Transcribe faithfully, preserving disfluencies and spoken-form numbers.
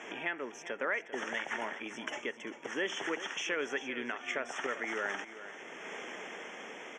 handles to the right is made more easy to get to position, which shows that you do not trust whoever you are in